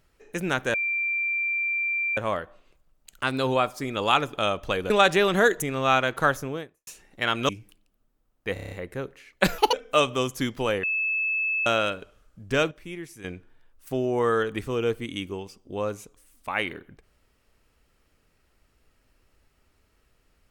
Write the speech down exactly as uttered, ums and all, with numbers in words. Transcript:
It's not that hard. I know who I've seen a lot of uh, play. That. A lot of Jalen Hurts, seen a lot of Carson Wentz, and I'm not the head coach of those two players. Uh, Doug Peterson for the Philadelphia Eagles was fired.